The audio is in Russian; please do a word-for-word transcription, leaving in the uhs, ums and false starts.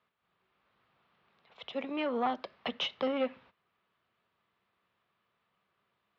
в тюрьме влад а четыре